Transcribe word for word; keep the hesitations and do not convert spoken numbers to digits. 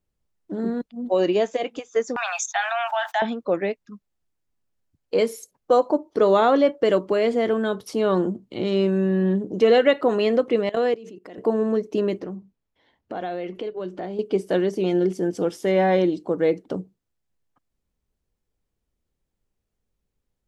Mm, Podría ser que esté suministrando un voltaje incorrecto. es poco probable, pero puede ser una opción. Em, yo le recomiendo primero verificar con un multímetro para ver que el voltaje que está recibiendo el sensor sea el correcto.